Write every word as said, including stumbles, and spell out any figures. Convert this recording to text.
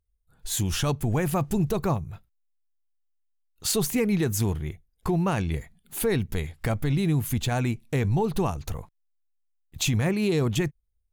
su shop uefa punto com. Sostieni gli azzurri con maglie, felpe, cappellini ufficiali e molto altro. Cimeli e oggetti